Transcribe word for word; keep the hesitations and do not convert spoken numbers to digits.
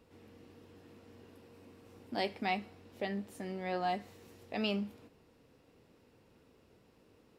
like my friends in real life. I mean,